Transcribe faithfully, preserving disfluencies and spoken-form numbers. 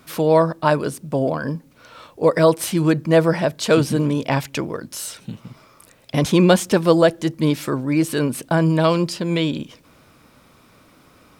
before I was born, or else he would never have chosen me afterwards. And he must have elected me for reasons unknown to me.